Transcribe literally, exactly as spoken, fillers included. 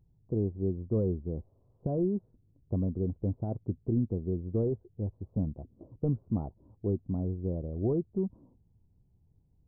três vezes dois é seis. Também podemos pensar que trinta vezes dois é sessenta. Vamos somar. oito mais zero é oito.